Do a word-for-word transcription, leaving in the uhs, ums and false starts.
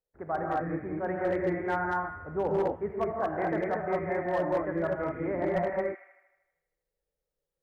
के बारे में मीटिंग करेंगे। लेकिन जो इस वक्त का लेटेस्ट अपडेट है वो लेटेस्ट अपडेट ये है